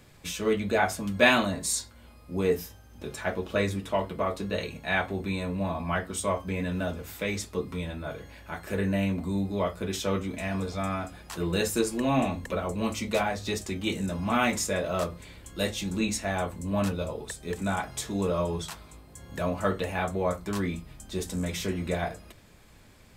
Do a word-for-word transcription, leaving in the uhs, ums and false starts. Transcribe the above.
Make sure you got some balance with the type of plays we talked about today. Apple being one, Microsoft being another, Facebook being another. I could have named Google, I could have showed you Amazon. The list is long, but I want you guys just to get in the mindset of let you at least have one of those, if not two of those. Don't hurt to have all three, just to make sure you got